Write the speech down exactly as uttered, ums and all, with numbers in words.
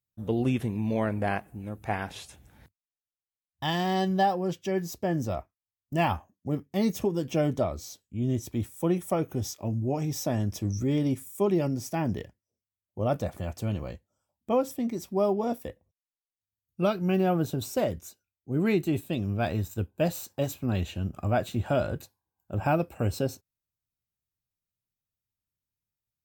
believing more in that in their past. And that was Joe Dispenza. Now, with any talk that Joe does, you need to be fully focused on what he's saying to really fully understand it. Well, I definitely have to anyway, but I always think it's well worth it. Like many others have said, we really do think that is the best explanation I've actually heard of how the process